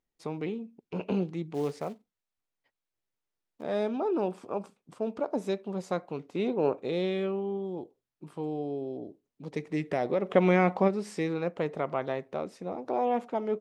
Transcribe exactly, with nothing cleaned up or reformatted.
São bem de boa, sabe? É, mano, f- foi um prazer conversar contigo. Eu vou, vou ter que deitar agora, porque amanhã eu acordo cedo, né, pra ir trabalhar e tal. Senão a galera vai ficar meio